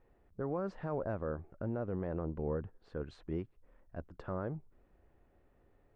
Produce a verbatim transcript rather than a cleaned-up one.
There was, however, another man on board, so to speak, at the time.